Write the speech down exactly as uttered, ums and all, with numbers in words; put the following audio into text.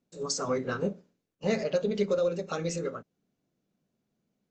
সমস্যা হয় গ্রামে। হ্যাঁ, এটা তুমি ঠিক কথা বলেছো, ফার্মেসির ব্যাপার।